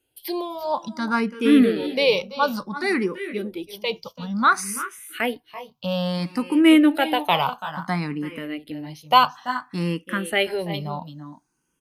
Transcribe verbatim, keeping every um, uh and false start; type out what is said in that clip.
質問をいただいているので、うん、まずお便りを読んでいきたいと思います。はい。えー、匿名の方からお便りいただきました。えー、関西風味の